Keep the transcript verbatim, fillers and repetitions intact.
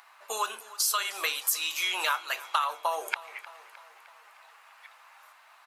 半雖未至於壓力爆煲。